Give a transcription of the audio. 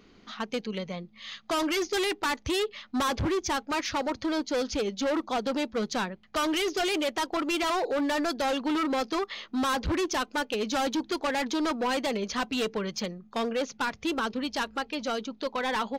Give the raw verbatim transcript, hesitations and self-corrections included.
হাতে তুলে দেন। কংগ্রেস দলের প্রার্থী মাধুরী চাকমার সমর্থনে চলছে জোর কদমে প্রচার। কংগ্রেস দলের নেতাকর্মীরাও অন্যান্য দলগুলোর মতো মাধুরী চাকমাকে জয়যুক্ত করার জন্য ময়দানে ঝাঁপিয়ে পড়েছেন। কংগ্রেস প্রার্থী মাধুরী চাকমাকে জয়যুক্ত করার আহ্বান